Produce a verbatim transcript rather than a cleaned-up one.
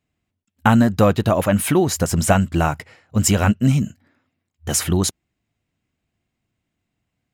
Anne deutete auf ein Floß, das im Sand lag, und sie rannten hin. Das Floß